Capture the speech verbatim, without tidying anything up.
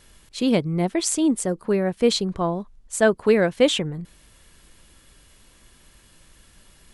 She had never seen so queer a fishing pole, so queer a fisherman.